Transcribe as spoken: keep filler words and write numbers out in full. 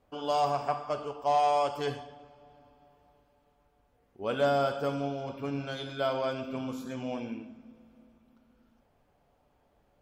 الله حق تقاته ولا تموتن إلا وأنتم مسلمون.